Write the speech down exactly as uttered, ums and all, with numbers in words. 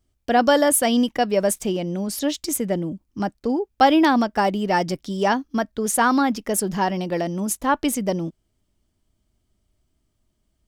ಪ್ರಬಲ ಸೈನಿಕ ವ್ಯವಸ್ಥೆಯನ್ನು ಸೃಷ್ಟಿಸಿದನು ಮತ್ತು ಪರಿಣಾಮಕಾರಿ ರಾಜಕೀಯ ಮತ್ತು ಸಾಮಾಜಿಕ ಸುಧಾರಣೆಗಳನ್ನು ಸ್ಥಾಪಿಸಿದನು.